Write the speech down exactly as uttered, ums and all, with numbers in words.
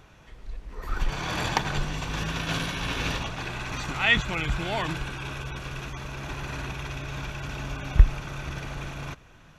It's nice when it's warm.